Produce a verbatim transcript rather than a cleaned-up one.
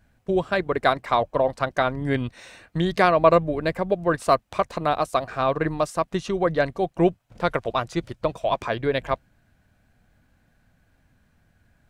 ผู้ให้บริการข่าวกรองทางการเงินมีการออกมาระบุนะครับว่าบริษัทพัฒนาอสังหาริมทรัพย์ที่ชื่อว่ายันโก้กรุ๊ปถ้ากระผมอ่านชื่อผิดต้องขออภัยด้วยนะครับ